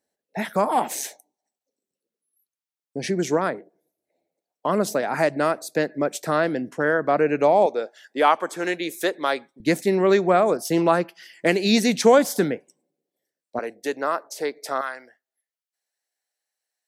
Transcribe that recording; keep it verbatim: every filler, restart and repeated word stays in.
Back off. And she was right. Honestly, I had not spent much time in prayer about it at all. The, the opportunity fit my gifting really well. It seemed like an easy choice to me. But I did not take time